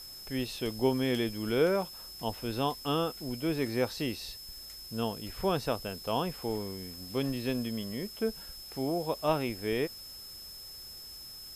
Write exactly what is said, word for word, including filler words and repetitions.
puisse gommer les douleurs en faisant un ou deux exercices. Non, il faut un certain temps, il faut une bonne dizaine de minutes pour arriver